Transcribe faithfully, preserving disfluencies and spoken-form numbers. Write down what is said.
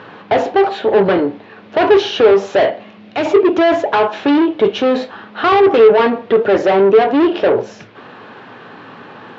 A spokeswoman for the show said exhibitors are free to choose how they want to present their vehicles.